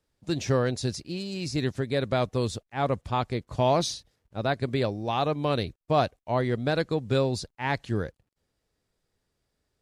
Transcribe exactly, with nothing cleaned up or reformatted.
Health insurance, it's easy to forget about those out-of-pocket costs. Now, that can be a lot of money, but are your medical bills accurate?